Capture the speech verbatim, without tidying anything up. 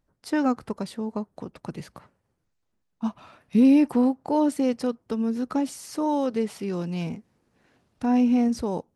中学とか小学校とかですか？あ、えー、高校生ちょっと難しそうですよね。大変そう。